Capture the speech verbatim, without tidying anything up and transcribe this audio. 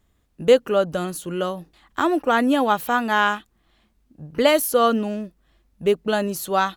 Beklɔ dɔn sulɔ amuklo ania wafanga blessonu bekplani swa